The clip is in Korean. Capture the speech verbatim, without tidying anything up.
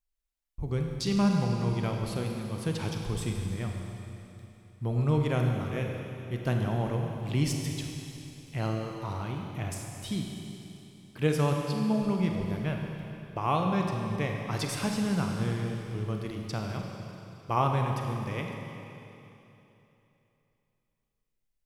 혹은 찜한 목록이라고 써있는 것을 자주 볼 수 있는데요. 목록이라는 말은 일단 영어로 list죠. 엘 아이 에스 티. 그래서 찜 목록이 뭐냐면 마음에 드는데 아직 사지는 않을 물건들이 있잖아요. 마음에는 드는데